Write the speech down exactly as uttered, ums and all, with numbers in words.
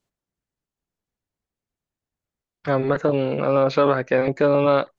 عامة أنا شبهك يعني. يمكن أنا